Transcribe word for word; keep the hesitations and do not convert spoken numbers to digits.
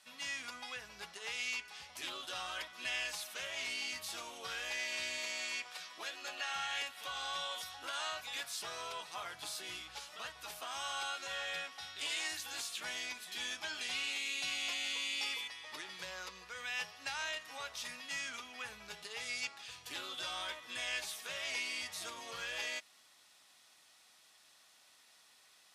New in the deep till darkness fades away. When the night falls, love gets so hard to see, but the Father is the strength to believe. Remember at night what you knew in the day, till darkness fades away.